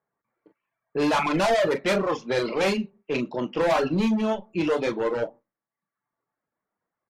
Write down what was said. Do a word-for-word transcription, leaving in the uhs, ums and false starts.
La manada de perros del rey encontró al niño y lo devoró.